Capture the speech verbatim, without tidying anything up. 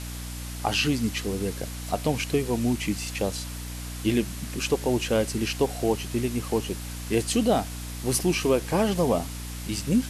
о жизни человека, о том, что его мучает сейчас, или что получается, или что хочет, или не хочет. И отсюда, выслушивая каждого из них,